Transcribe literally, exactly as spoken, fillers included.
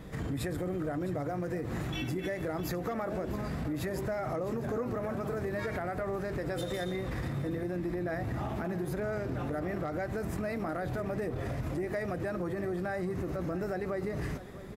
विशेष करून ग्रामीण भागामध्ये जी काही ग्रामसेवकामार्फत विशेषतः अळवणूक करून प्रमाणपत्र देण्याच्या टाळाटाळ होत आहे, त्याच्यासाठी आम्ही हे निवेदन दिलेलं आहे। आणि दुसरं, ग्रामीण भागातच नाही, महाराष्ट्रामध्ये जे काही मध्याह्न भोजन योजना आहे ही बंद झाली पाहिजे।